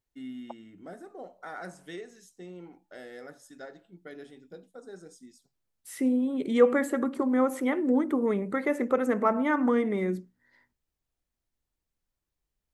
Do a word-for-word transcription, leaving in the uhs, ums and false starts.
E, mas é bom. À- Às vezes tem é, elasticidade que impede a gente até de fazer exercício. Sim, e eu percebo que o meu, assim, é muito ruim. Porque, assim, por exemplo, a minha mãe mesmo.